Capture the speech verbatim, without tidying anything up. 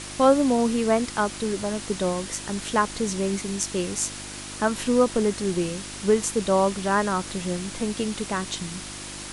Furthermore, he went up to one of the dogs and flapped his wings in his face and flew up a little way, whilst the dog ran after him, thinking to catch him.